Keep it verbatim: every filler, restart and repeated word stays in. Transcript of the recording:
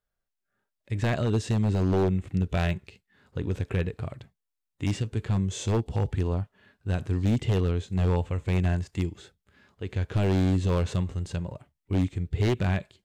Exactly the same as a loan from the bank, like with a credit card. These have become so popular that the retailers now offer finance deals, like a Currys or something similar, where you can pay back